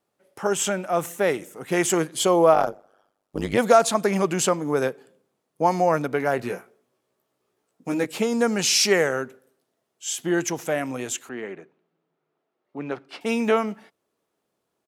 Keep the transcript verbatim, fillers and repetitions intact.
person of faith. Okay, so, so uh, when you give God something, he'll do something with it. One more in the big idea. When the kingdom is shared, spiritual family is created. When the kingdom